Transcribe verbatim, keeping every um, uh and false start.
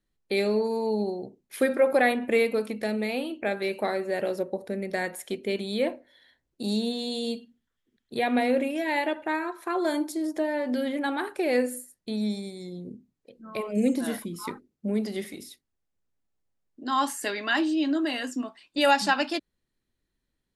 Eu fui procurar emprego aqui também para ver quais eram as oportunidades que teria e, e a maioria era para falantes da- do dinamarquês e é muito Nossa. difícil, muito difícil. Nossa, eu imagino mesmo. E eu achava que